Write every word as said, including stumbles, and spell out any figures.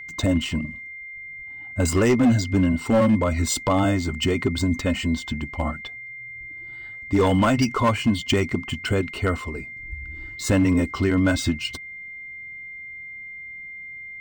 Detention. As Laban has been informed by his spies of Jacob's intentions to depart. The Almighty cautions Jacob to tread carefully, sending a clear message